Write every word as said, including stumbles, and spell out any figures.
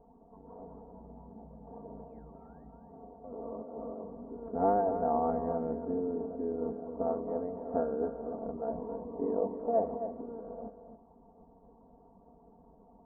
Alright, now all I gotta do is do without getting hurt, and I should be okay.